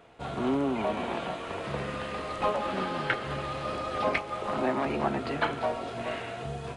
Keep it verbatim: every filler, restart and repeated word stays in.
Mm. Well, then what do you want to do?